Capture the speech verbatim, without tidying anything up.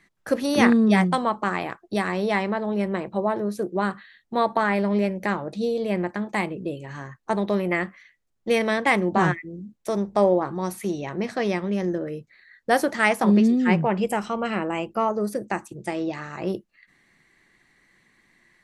คือพี่อือะมย้ายตอนมปลายอะย้ายย้ายมาโรงเรียนใหม่เพราะว่ารู้สึกว่ามปลายโรงเรียนเก่าที่เรียนมาตั้งแต่เด็กๆอะค่ะเอาตรงๆเลยนะเรียนมาตั้งแต่อนุบาลค่ะจนโตอะมสี่อะไม่เคยย้ายโรงเรียนเลยแล้วสุดท้ายสออืงปีสุดท้ายก่อนมที่จะเข้ามหาลัยก็รู้สึกตัดสินใจย้าย